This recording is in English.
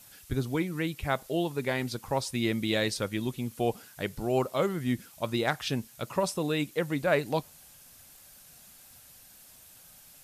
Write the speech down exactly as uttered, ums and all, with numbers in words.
because we recap all of the games across the N B A. So if you're looking for a broad overview of the action across the league every day, Locked